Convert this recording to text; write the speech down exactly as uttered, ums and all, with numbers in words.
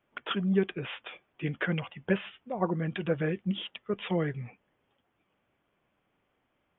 trainiert ist, den können auch die besten Argumente der Welt nicht überzeugen.